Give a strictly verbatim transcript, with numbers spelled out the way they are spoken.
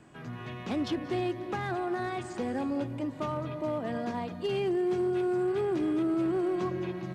And your big brown eyes said I'm looking for a boy like you.